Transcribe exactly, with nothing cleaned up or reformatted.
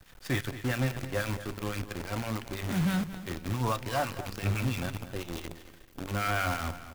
Sí, efectivamente, ya nosotros entregamos lo que es uh-huh. el nudo a quedar, como se denomina, eh, una